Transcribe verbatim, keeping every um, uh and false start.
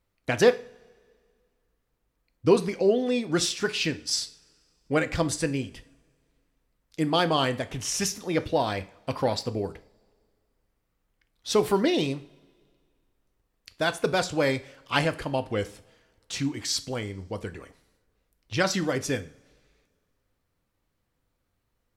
That's it. Those are the only restrictions when it comes to need, in my mind, that consistently apply across the board. So for me, that's the best way I have come up with to explain what they're doing. Jesse writes in,